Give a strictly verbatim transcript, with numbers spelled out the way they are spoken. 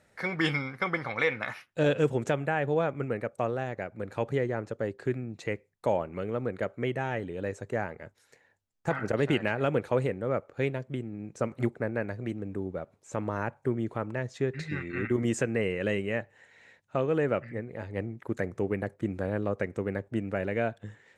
เครื่องบินเครื่องบินของเล่นนะเออเออผมจำได้เพราะว่ามันเหมือนกับตอนแรกอ่ะเหมือนเขาพยายามจะไปขึ้นเช็คก่อนมั้งแล้วเหมือนกับไม่ได้หรืออะไรสักอย่างอ่ะถ้าอ่าผมจำไม่ใช่ผิดนะใช่แล้วเหมือนเขาเห็นว่าแบบเฮ้ยนักบินสมยุคนั้นน่ะนักบินมันดูแบบสมาร์ทดูมีความน่าเชื่ออืถือมอืมดูมีเสน่ห์อะไรอย่างเงี้ยเขาก็เลยแบบงั้นอ่ะงั้นกูแต่งตัวเป็นนักบินไปงั้นเราแต่งตัวเป็นนักบินไปแล้วก็